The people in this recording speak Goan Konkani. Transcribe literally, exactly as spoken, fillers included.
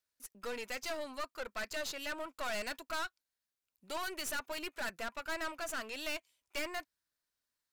गणिताचें होमवर्क करपाचें आशिल्लें म्हूण कळ्ळें ना तुका? दोन दिसां पयलीं प्राध्यापकान आमकां सांगिल्लें तेन्ना